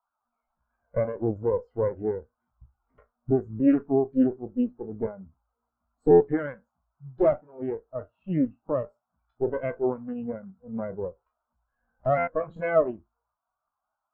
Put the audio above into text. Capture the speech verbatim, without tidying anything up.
And it was this right here. This beautiful, beautiful beast of a gun. So appearance, definitely a, a huge plus with the Echo One minigun in my book. Alright, functionality.